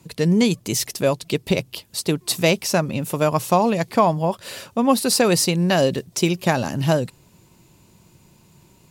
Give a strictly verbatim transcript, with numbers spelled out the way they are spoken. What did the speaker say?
Det nitiskt vårt gepäck stod tveksam inför våra farliga kameror och måste så i sin nöd tillkalla en hög.